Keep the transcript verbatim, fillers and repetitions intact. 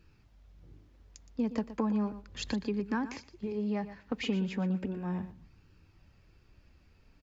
Я так понял, что девятнадцать, или я вообще ничего не понимаю?